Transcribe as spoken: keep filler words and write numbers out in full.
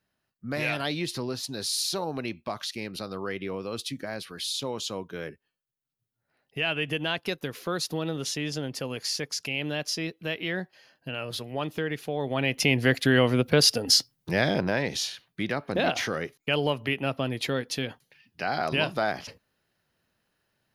Man, yeah. I used to listen to so many Bucks games on the radio. Those two guys were so, so good. Yeah, they did not get their first win of the season until the sixth game that se- that year, and it was a one thirty-four one eighteen victory over the Pistons. Yeah, nice. Beat up on yeah. Detroit. Gotta love beating up on Detroit, too. I yeah. love that.